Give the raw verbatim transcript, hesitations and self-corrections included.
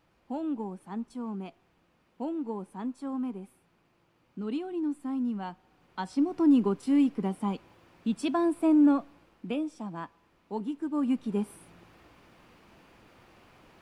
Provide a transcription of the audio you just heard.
本郷三丁目、本郷三丁目です。乗り降りの際には足元にご注意ください。一番線の電車は荻窪行きです。